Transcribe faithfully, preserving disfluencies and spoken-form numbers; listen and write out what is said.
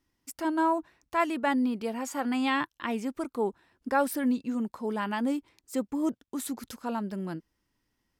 पाकिस्तानाव तालिबाननि देरहासारनाया आइजोफोरखौ गावसोरनि इयुनखौ लानानै जोबोद उसुखुथु खालामदोंमोन।